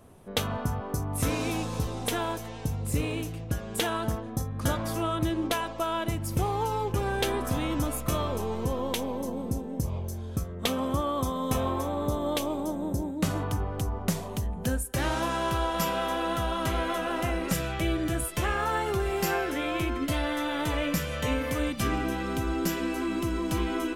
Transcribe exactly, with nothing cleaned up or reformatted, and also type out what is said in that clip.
Tick tock, tick tock, clock's running back, but it's forwards we must go. Oh, the stars in the sky will ignite if we do